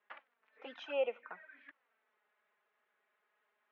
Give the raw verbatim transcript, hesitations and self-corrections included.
ты черевко